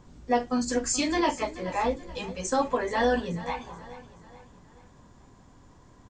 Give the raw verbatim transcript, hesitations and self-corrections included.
La construcción de la catedral empezó por el lado oriental.